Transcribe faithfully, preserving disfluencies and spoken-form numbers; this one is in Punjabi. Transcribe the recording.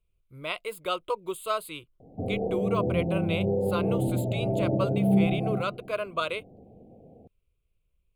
ਮੈਂ ਇਸ ਗੱਲ ਤੋਂ ਗੁੱਸਾ ਸੀ ਕਿ ਟੂਰ ਆਪਰੇਟਰ ਨੇ ਸਾਨੂੰ ਸਿਸਟੀਨ ਚੈਪਲ ਦੀ ਫੇਰੀ ਨੂੰ ਰੱਦ ਕਰਨ ਬਾਰੇ।